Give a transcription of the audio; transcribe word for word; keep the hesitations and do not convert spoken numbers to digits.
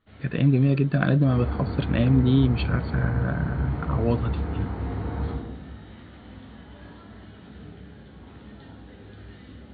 كانت ايام جميله جدا، على قد ما بتحسر ان الايام دي مش عارفه اعوضها دي.